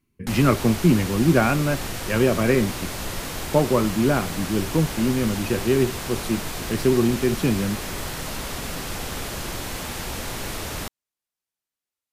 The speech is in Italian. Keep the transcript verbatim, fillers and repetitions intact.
vicino al confine con l'Iran e aveva parenti poco al di là di quel confine, ma diceva che fossi, avesse avuto l'intenzione di